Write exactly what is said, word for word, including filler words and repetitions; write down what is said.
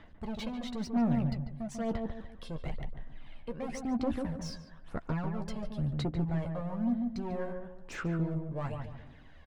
But he changed his mind and said, "Keep it. It makes no difference, for I will take you to be my own dear, true wife."